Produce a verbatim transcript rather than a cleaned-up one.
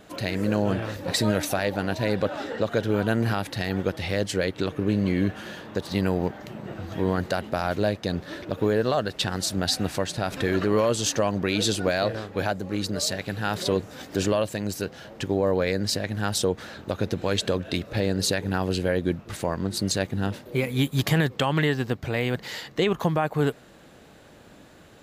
time, you know, and actually we were five in it, hey, but look at we went in half time, we got the heads right, look at we knew that, you know, we weren't that bad, like, and look, we had a lot of chances missed in the first half too. There was a strong breeze as well. Yeah. We had the breeze in the second half, so there's a lot of things that to go our way in the second half. So look at the boys dug deep, hey, in the second half. It was a very good performance in the second half. Yeah, you, you kind of dominated the play, but they would come back with